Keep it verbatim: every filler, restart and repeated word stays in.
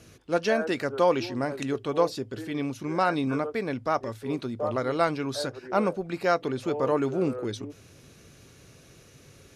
La gente, i cattolici, ma anche gli ortodossi e perfino i musulmani, non appena il Papa ha finito di parlare all'Angelus, hanno pubblicato le sue parole ovunque su